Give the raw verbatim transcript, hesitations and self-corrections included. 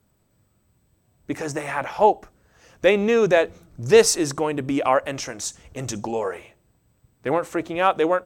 Because they had hope. They knew that this is going to be our entrance into glory. They weren't freaking out. They weren't